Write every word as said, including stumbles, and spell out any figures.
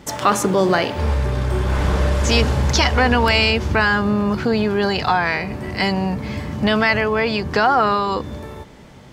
It's possible light. So you can't run away from who you really are, and no matter where you go,